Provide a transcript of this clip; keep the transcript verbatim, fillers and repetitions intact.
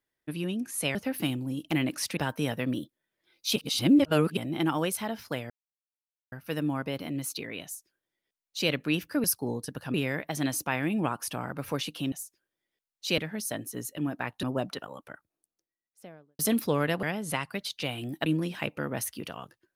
interviewing Sarah with her family and an extreme about the other me. She and always had a flair for the morbid and mysterious. She had a brief career school to become here as an aspiring rock star before she came to us. She had her senses and went back to a web developer. Sarah lives in Florida, whereas Zachrich Jang, a extremely hyper rescue dog.